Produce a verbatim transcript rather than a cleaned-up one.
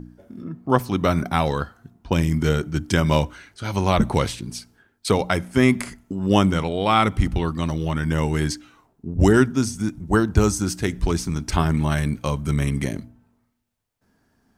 roughly about an hour playing the, the demo. So I have a lot of questions. So I think one that a lot of people are going to want to know is where does the, where does this take place in the timeline of the main game?